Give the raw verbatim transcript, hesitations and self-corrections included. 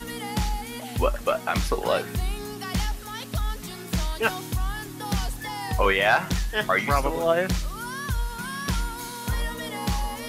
What? But I'm still alive. Yeah. Oh yeah? yeah Are you probably still alive?